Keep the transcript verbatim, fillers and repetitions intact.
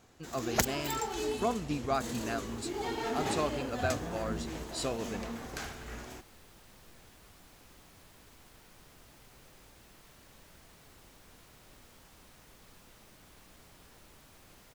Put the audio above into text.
of a man from the Rocky Mountains. I'm talking about Lars Sullivan.